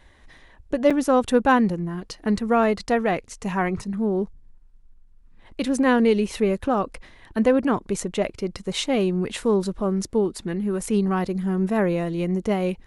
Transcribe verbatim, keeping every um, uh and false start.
But they resolved to abandon that and to ride direct to Harrington Hall. It was now nearly three o'clock, and they would not be subjected to the shame which falls upon sportsmen who are seen riding home very early in the day.